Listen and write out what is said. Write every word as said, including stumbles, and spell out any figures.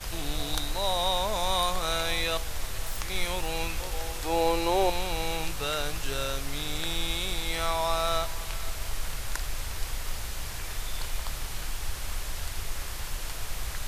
الله يغفر الذنوب جميعا